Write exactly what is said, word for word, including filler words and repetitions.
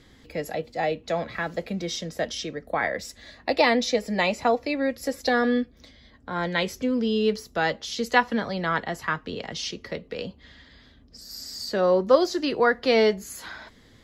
because I, I don't have the conditions that she requires. Again, she has a nice healthy root system, uh, nice new leaves, but she's definitely not as happy as she could be. So those are the orchids.